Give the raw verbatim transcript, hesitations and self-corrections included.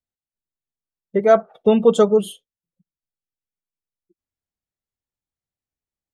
ठीक है, अब तुम पूछो कुछ।